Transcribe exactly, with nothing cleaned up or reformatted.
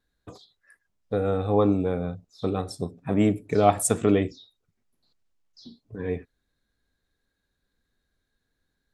آه هو ال- السؤال عن الصوت حبيب كده، واحد صفر ليه. أيوة.